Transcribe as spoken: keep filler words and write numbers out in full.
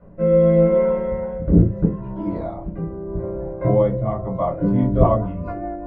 Yeah. Boy, talk about two doggies